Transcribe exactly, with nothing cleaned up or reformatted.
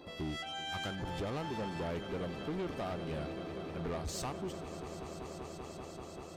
akan berjalan dengan baik dalam penyertaannya adalah satu